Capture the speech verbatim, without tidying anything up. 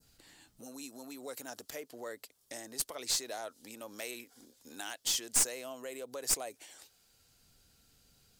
when we when we working out the paperwork, and it's probably shit out, you know, may not should say on radio, but it's like